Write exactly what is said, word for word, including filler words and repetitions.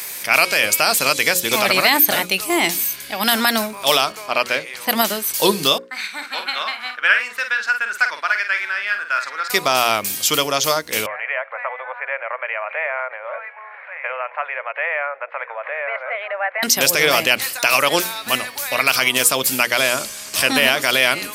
Arrate, ez da? Zergatik ez? Hori da, zergatik ez? Egunon, Manu. Hola, Arrate. Zer moduz? Ondo. Ondo. Ebera nintzen pensatzen ez da, konparaketa egin nahian, eta segurazki, ba, zure gurasoak, edo nireak, bezagutuko ziren erromeria batean, edo, eh? Edo dantzaldire batean, dantzaleko batean, Beste giro batean, seguro. Beste giro batean. Eta gaur egun, bueno, horrela jakin ezagutzen da kalea, jendea kalean,